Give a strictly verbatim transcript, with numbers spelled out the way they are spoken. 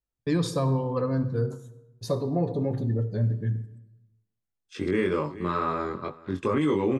E io stavo veramente, è stato molto molto divertente qui. Ci credo, ma ah, il tuo amico comunque